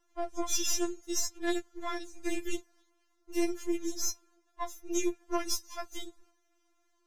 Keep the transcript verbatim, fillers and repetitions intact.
Opposition is led by David Gensridis of New Voice Party.